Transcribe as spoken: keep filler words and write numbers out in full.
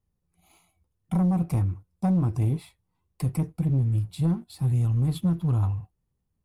Remarquem, tanmateix, que aquest primer mitjà seria el més natural.